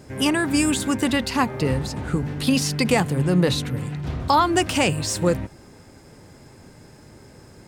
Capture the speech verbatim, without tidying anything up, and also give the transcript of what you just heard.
interviews with the detectives who piece together the mystery. On the Case with